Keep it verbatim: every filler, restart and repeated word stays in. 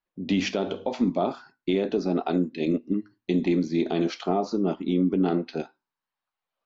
Die Stadt Offenbach ehrte sein Andenken, indem sie eine Straße nach ihm benannte.